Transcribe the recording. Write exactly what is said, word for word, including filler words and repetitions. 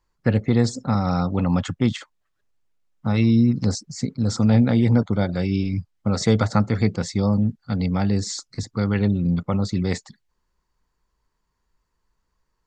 Te refieres a, bueno, Machu Picchu. Ahí las- sí, la zona en- ahí es natural, ahí, bueno, sí hay bastante vegetación, animales que se puede ver en el fauna silvestre.